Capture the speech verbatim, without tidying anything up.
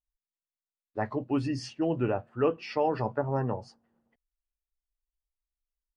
La composition de la flotte change en permanence.